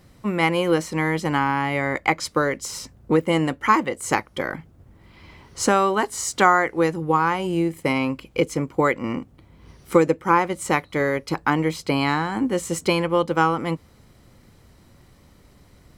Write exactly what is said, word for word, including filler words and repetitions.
Many listeners and I are experts within the private sector. So let's start with why you think it's important for the private sector to understand the Sustainable Development.